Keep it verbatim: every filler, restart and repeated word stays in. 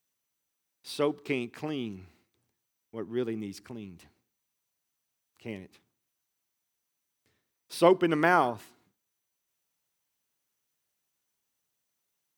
Soap can't clean what really needs cleaned, can it? Soap in the mouth